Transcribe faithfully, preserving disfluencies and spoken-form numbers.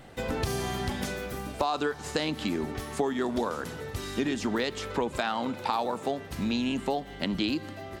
Father, thank you for your word. It is rich, profound, powerful, meaningful, and deep.